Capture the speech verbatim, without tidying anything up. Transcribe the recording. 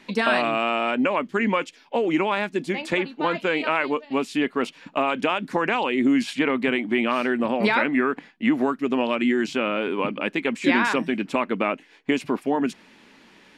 Done. Uh, no, I'm pretty much. Oh, you know, I have to do, tape one thing. All right, well, let's see you, Chris. Uh, Don Cordelli, who's you know getting being honored in the Hall yep. of Fame. You're you've worked with him a lot of years. Uh, I think I'm shooting yeah. something to talk about his performance.